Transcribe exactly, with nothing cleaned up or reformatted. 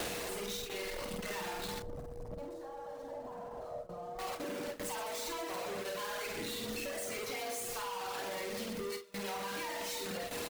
całe światło problematyk i bezpieczeństwa, niby nie omawialiśmy.